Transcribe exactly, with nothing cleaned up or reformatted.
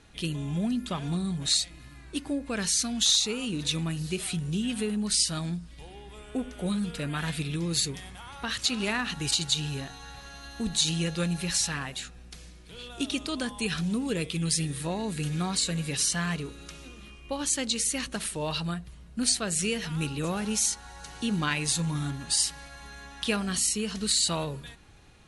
quem muito amamos e com o coração cheio de uma indefinível emoção, o quanto é maravilhoso partilhar deste dia, o dia do aniversário, e que toda a ternura que nos envolve em nosso aniversário possa, de certa forma, nos fazer melhores e mais humanos. Que ao nascer do sol,